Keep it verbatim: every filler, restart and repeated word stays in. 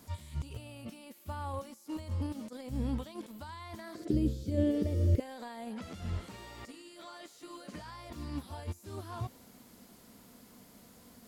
Die E G V ist mittendrin, bringt weihnachtliche Leckereien. Die Rollschuhe bleiben heute zu Hause.